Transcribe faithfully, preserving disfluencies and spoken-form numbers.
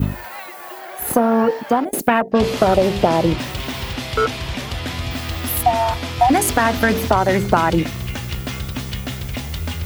So Dennis Bradford's father's body. So Dennis Bradford's father's body.